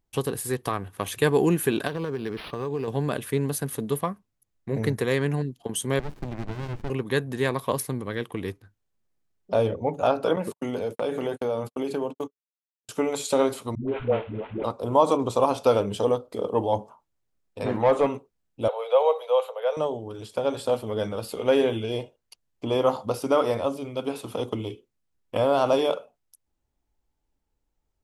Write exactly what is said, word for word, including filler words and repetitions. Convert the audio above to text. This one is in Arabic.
النشاط الاساسي بتاعنا. فعشان كده بقول في الاغلب اللي بيتخرجوا لو هم ألفين مثلا في الدفعه، ممكن مم. تلاقي منهم خمسمية بس اللي بيدوروا شغل بجد ليه علاقه اصلا بمجال كليتنا. ايوه ممكن، انا تقريبا في كل في اي كليه كده، انا في كليتي برضه مش كل الناس اشتغلت في كمبيوتر. المعظم بصراحه اشتغل، مش هقول لك ربعه، يعني مم. المعظم لو يدور بيدور في مجالنا، واللي اشتغل اشتغل في مجالنا، بس قليل اللي ايه اللي راح. بس ده يعني قصدي ان ده بيحصل في اي كليه. يعني انا عليا